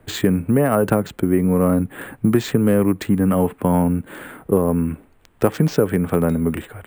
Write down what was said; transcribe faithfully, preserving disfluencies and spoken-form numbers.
bisschen mehr Alltagsbewegung rein, ein bisschen mehr Routinen aufbauen. Ähm, da findest du auf jeden Fall deine Möglichkeit.